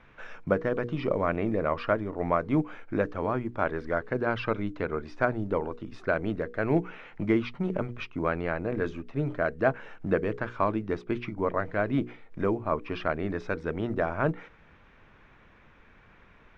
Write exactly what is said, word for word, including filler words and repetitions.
بە تایبەتیش ئەوانەی لە ناوشاری ڕۆمادی و لە تەواوی پارێزگاکەدا شەڕی تێرۆریستانی دەوڵەتی ئیسلامی دەکەن و گەیشتنی ئەم پشتیوانیانە لە زووترین کاتدا دەبێتە خاڵی دەستپێکی گۆڕانکاری لەو هاوکێشانەی لەسەر زەمین داهان